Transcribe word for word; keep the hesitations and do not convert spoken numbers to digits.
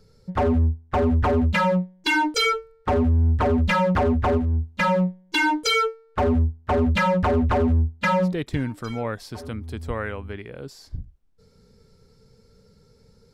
Stay tuned for more system tutorial videos.